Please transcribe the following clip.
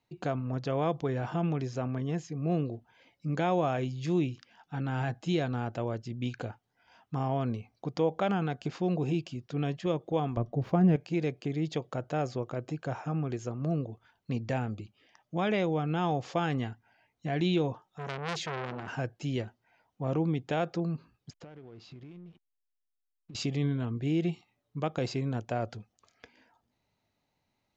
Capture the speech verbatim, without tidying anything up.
mojawapo ya amri za Mwenyezi Mungu, ingawa haijui ana hatia na atawajibika. Maoni. Kutokana na kifungu hiki, tunajua kwamba kufanya kile kilichokatazwa katika amri za Mungu ni dhambi. Wale wanaofanya yaliyoharamishwa wana hatia. Warumi tatu mstari wa ishirini, ishirini na mbili mpaka ishirini na tatu.